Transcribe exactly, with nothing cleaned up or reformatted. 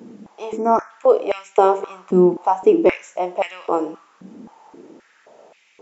If not, put your stuff into plastic bags and pedal on.